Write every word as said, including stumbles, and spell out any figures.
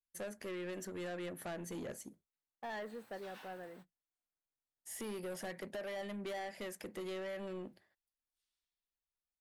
que viven su vida bien fancy y así. Ah, eso estaría padre. Sí, o sea, que te regalen viajes, que te lleven